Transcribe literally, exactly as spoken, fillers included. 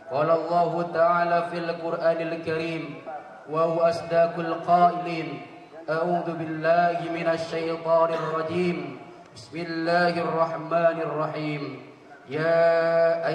Qala Allahu ta'ala fil Qur'anil Karim wa huwa asdaqul qailin. A'udzu billahi minasy syaithanir rajim. Bismillahirrahmanirrahim. Ya